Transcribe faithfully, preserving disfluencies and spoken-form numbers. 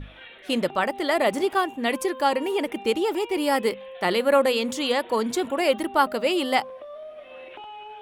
இந்த படத்துல ரஜினிகாந்த் நடிச்சிருக்காருன்னு எனக்கு தெரியவே தெரியாது. தலைவரோட என்ட்ரிய கொஞ்சம் கூட எதிர்பார்க்கவே இல்ல.